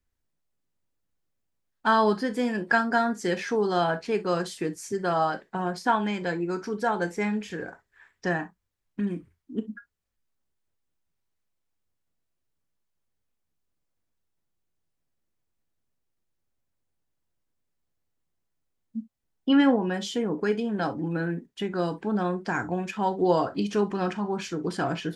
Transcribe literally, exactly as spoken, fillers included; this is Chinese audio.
啊，我最近刚刚结束了这个学期的呃校内的一个助教的兼职，对，嗯，因为我们是有规定的，我们这个不能打工超过一周不能超过十五个小时，